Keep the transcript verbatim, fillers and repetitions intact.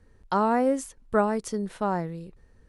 Eyes bright and fiery.